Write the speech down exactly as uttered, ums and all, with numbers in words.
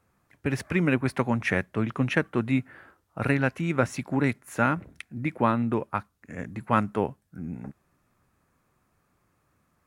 per esprimere questo concetto, il concetto di relativa sicurezza di, quando, eh, di quanto mh,